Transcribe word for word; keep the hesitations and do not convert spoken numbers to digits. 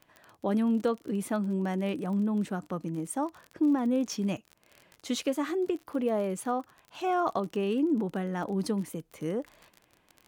원용덕 의성 흑마늘 영농조합법인에서 흑마늘 진액, 주식회사 한빛코리아에서 헤어 어게인 모발라 오 종 세트,